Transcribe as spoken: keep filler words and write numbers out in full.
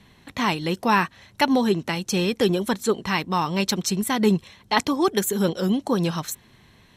thải lấy quà, các mô hình tái chế từ những vật dụng thải bỏ ngay trong chính gia đình đã thu hút được sự hưởng ứng của nhiều học sinh.